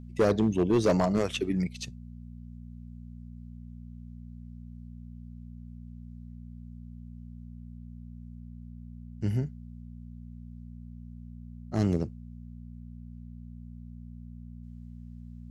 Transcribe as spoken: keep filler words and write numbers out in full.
ihtiyacımız oluyor zamanı ölçebilmek için. Hı hı. Anladım.